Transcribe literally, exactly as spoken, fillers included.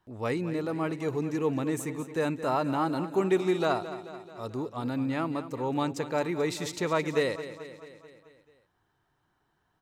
Wine ನೆಲಮಾಳಿಗೆ ಹೊಂದಿರೋ ಮನೆ ಸಿಗುತ್ತೆ ಅಂತ ನಾನ್ ಅನ್ಕೊಂಡಿರ್ಲಿಲ್ಲ. ಅದು ಅನನ್ಯ ಮತ್ ರೋಮಾಂಚಕಾರಿ ವೈಶಿಷ್ಟ್ಯವಾಗಿದೆ.